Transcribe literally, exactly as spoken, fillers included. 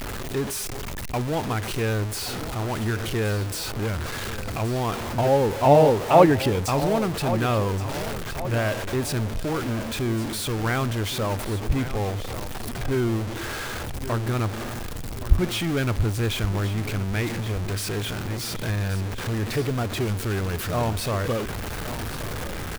it's, I want my kids, I want your kids, yeah. I want all, all, all your kids. I want them to know that it's important to surround yourself with people who are going to put you in a position where you can make good decisions. And well, you're taking my two and three away from me. Oh, I'm sorry. But